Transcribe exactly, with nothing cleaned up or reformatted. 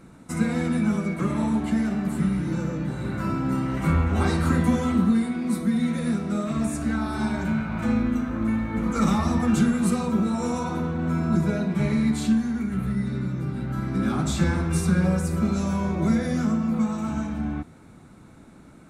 Standing on a broken field, white crippled wings beat in the sky, the harbingers of war with that nature revealed, and our chances flowing by.